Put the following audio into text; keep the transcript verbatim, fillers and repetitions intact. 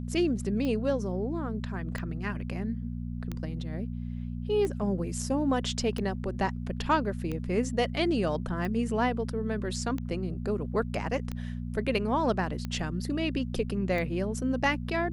"Seems to me Will's a long time coming out again," complained Jerry. "He's always so much taken up with that photography of his that any old time he's liable to remember something and go to work at it, forgetting all about his chums who may be kicking their heels in the backyard